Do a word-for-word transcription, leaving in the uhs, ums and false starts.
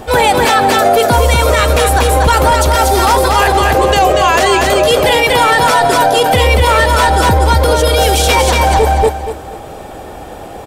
No retrato, ficou meio na pista. Pagode cabuloso, vai, vai pro teu marido. Que treme borra todo, que treme borra todo. Quando o Juninho chega.